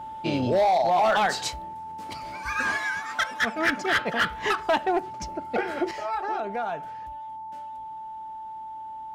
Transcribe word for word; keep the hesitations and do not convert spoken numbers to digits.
E. Wall art. art. What are we doing? What are we doing? Oh, God.